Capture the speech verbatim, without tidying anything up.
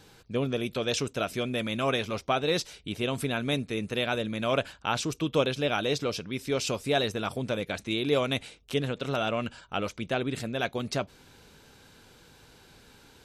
de un delito de sustracción de menores. Los padres hicieron finalmente entrega del menor a sus tutores legales, los servicios sociales de la Junta de Castilla y León, quienes lo trasladaron al Hospital Virgen de la Concha.